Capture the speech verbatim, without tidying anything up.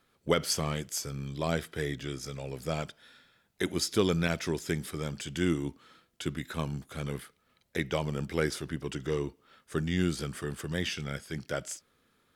websites and live pages and all of that, it was still a natural thing for them to do, to become kind of a dominant place for people to go for news and for information. And I think that's